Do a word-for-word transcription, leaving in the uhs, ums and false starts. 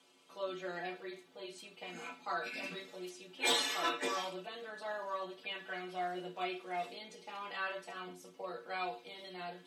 closure, every place you can park, every place you can't park, where all the vendors are, where all the campgrounds are, the bike route into town, out of town, support route, in and out of